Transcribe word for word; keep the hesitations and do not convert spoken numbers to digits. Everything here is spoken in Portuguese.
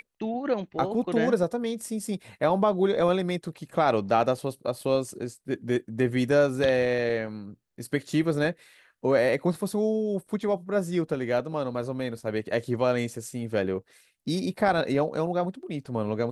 cultura um A pouco, cultura, né? exatamente, sim, sim. É um bagulho, é um elemento que, claro, dado as suas, as suas es- de- de- devidas eh, expectativas, né? O- É, é como se fosse o futebol pro Brasil, tá ligado, mano? Mais ou menos, sabe? A equivalência, assim, velho. E, e, cara, e é um, é um lugar muito bonito, mano. Um lugar